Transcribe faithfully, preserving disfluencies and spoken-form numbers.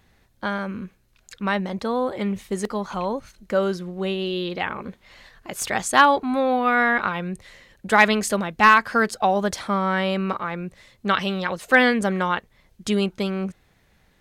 Um, my mental and physical health goes way down. I stress out more. I'm driving, so my back hurts all the time. I'm not hanging out with friends. I'm not doing things